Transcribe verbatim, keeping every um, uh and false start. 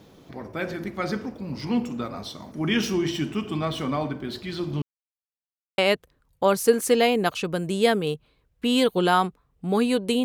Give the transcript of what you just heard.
Importante, ele tem que fazer para o conjunto da nação. Por isso, o Instituto Nacional de Pesquisa do और सिलसिला नक्शबंदिया में पीर गुलाम मोहिउद्दीन